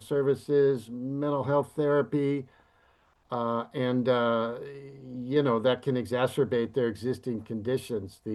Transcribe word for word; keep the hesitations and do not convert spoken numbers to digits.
services, mental health therapy, uh, and, uh, you know, that can exacerbate their existing conditions. The